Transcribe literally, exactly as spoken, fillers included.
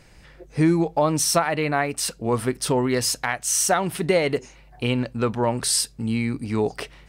who on Saturday night were victorious at Sound for Dead in the Bronx, New York.